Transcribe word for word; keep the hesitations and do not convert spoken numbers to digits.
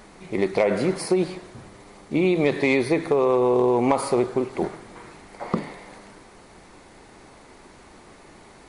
или традиций и метаязык массовой культуры.